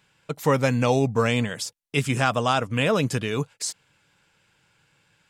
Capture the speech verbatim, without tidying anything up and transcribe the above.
Look for the no-brainers. If you have a lot of mailing to do,